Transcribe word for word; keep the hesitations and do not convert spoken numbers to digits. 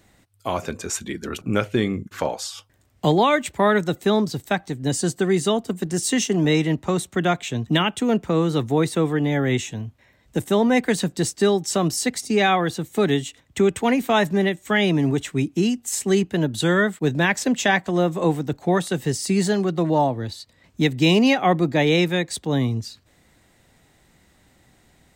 authenticity. There was nothing false. A large part of the film's effectiveness is the result of a decision made in post-production not to impose a voiceover narration. The filmmakers have distilled some sixty hours of footage to a twenty-five minute frame in which we eat, sleep, and observe with Maxim Chakalev over the course of his season with the Walrus. Yevgenia Arbugayeva explains.